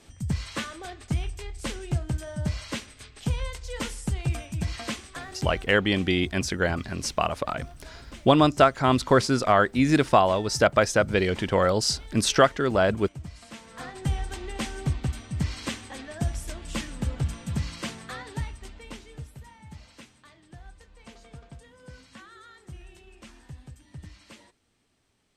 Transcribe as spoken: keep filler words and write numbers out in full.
It's like Airbnb, Instagram, and Spotify. one month dot com's courses are easy to follow with step-by-step video tutorials, instructor-led with